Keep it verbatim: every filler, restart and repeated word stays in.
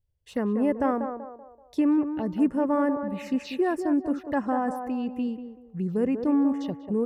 क्षम्यताम्, किम् अधि भवान् विशिष्य असन्तुष्टः अस्ति इति विवरितुं शक्नोति?